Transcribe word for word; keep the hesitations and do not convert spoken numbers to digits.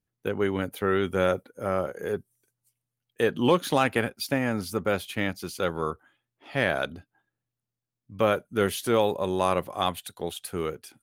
that we went through that uh, it it looks like it stands the best chance it's ever had, but there's still a lot of obstacles to it